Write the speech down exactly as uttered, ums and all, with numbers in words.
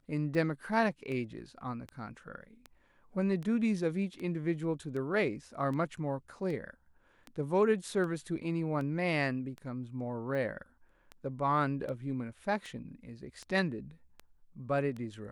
In democratic ages, on the contrary, when the duties of each individual to the race are much more clear, devoted service to any one man becomes more rare. The bond of human affection is extended, but it is rare.